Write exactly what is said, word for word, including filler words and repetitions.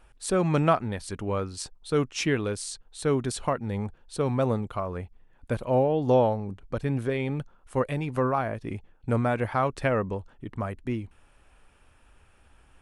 So monotonous it was, so cheerless, so disheartening, so melancholy, that all longed, but in vain, for any variety, no matter how terrible it might be.